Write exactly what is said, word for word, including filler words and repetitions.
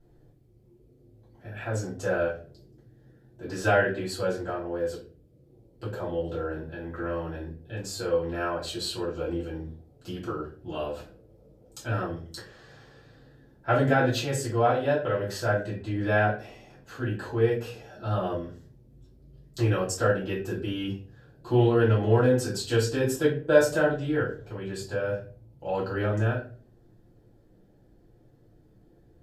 it hasn't, uh, the desire to do so hasn't gone away as I've become older and, and grown. And, and so now it's just sort of an even deeper love. Um, I haven't gotten a chance to go out yet, but I'm excited to do that pretty quick. Um, you know, it's starting to get to be cooler in the mornings. It's just, it's the best time of the year. Can we just uh, all agree on that?